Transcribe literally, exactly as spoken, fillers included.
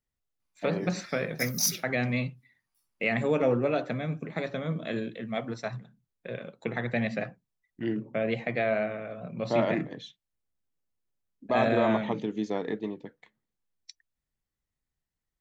ايوه. فبس ف- فمش حاجة يعني إيه. يعني هو لو الورق تمام كل حاجة تمام، ال- المقابلة سهلة، آه، كل حاجة تانية سهلة. امم. فدي حاجة بسيطة يعني. ماشي. بعد بقى مرحلة آم، الفيزا ايه دنيتك؟